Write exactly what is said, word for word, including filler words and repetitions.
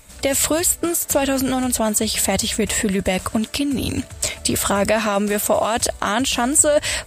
der frühestens zweitausendneunundzwanzig fertig wird für Lübeck und Kinnin. Die Frage haben wir vor Ort Arndt Schanze